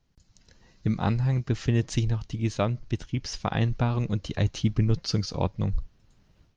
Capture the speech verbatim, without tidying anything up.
Im Anhang befindet sich noch die Gesamtbetriebsvereinbarung und die I T-Benutzungsordnung.